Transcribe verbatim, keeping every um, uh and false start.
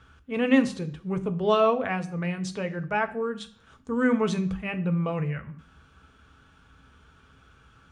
In an instant, with a blow as the man staggered backwards, the room was in pandemonium.